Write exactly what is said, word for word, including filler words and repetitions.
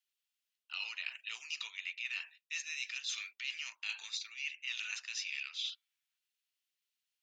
Ahora, lo único que le queda es dedicar su empeño a construir el rascacielos.